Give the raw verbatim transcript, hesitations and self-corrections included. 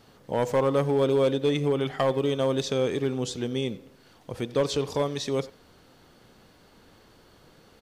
وغفر له ولوالديه وللحاضرين ولسائر المسلمين. وفي الدرس الخامس